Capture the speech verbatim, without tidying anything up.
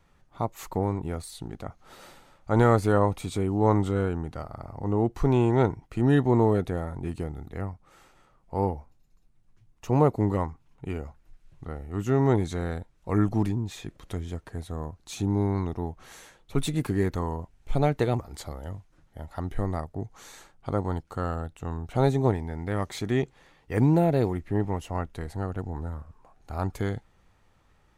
합스곤이었습니다. 안녕하세요. 디제이 우원재입니다. 오늘 오프닝은 비밀번호에 대한 얘기였는데요. 어, 정말 공감이에요. 네, 요즘은 이제 얼굴 인식부터 시작해서 지문으로 솔직히 그게 더 편할 때가 많잖아요. 그냥 간편하고 하다 보니까 좀 편해진 건 있는데 확실히 옛날에 우리 비밀번호 정할 때 생각을 해보면 나한테